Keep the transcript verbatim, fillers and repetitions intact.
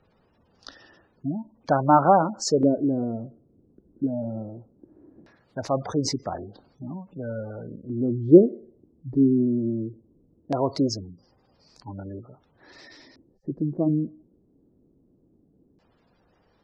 Hein? Tamara, c'est le, le, le, la femme principale, hein? l'objet de l'érotisme en livre. C'est une femme